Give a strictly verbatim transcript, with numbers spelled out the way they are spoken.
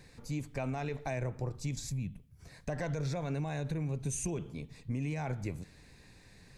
каналів аеропортів світу. Така держава не має отримувати сотні мільярдів